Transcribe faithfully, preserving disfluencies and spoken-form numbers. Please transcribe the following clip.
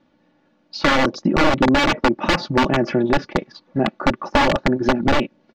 So it's the only grammatically possible answer in this case, and that could claw off an exam eight.